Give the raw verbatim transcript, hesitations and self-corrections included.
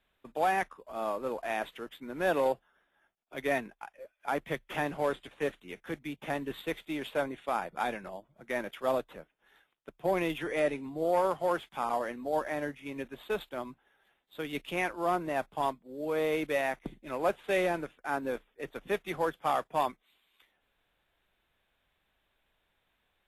the black uh, little asterisk in the middle, again, I, I picked ten horse to fifty. It could be ten to sixty or seventy-five. I don't know. Again, it's relative. The point is you're adding more horsepower and more energy into the system, so you can't run that pump way back. You know, let's say on the on the it's a fifty horsepower pump.